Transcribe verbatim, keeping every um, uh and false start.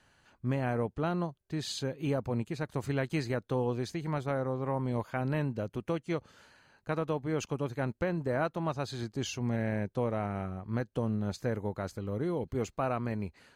με αεροπλάνο της Ιαπωνικής Ακτοφυλακής για το δυστύχημα στο αεροδρόμιο Χανέντα του Τόκιο, κατά το οποίο σκοτώθηκαν πέντε άτομα. Θα συζητήσουμε τώρα με τον Στέργο Καστελορίου, ο οποίος παραμένει